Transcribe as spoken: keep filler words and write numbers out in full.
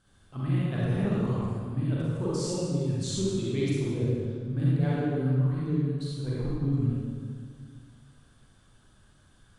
A man at the head of the coffin, a man at the foot, suddenly and swiftly raised the lid. The men gathered around, craned their necks with a quick movement.